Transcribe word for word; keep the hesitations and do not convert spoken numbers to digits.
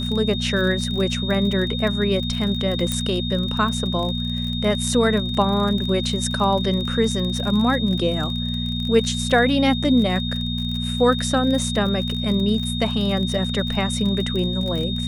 ligatures which rendered every attempt at escape impossible, that sort of bond which is called in prisons a martingale, which, starting at the neck, forks on the stomach and meets the hands after passing between the legs.